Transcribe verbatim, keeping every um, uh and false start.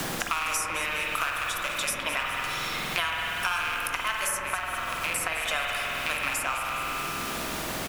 on this new cartridge that just came out. Now, um, I have this fun inside joke with myself.